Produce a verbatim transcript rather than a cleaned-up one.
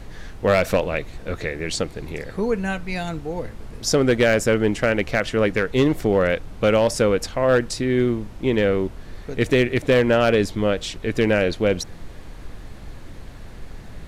where I felt like, okay, there's something here. Who would not be on board with this? Some of the guys that have been trying to capture, like, they're in for it, but also it's hard to, you know, but if they if they're not as much, if they're not as web.